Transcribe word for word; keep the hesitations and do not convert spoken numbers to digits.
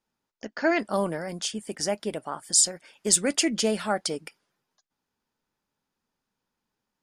The current owner and chief executive officer is Richard J. Hartig.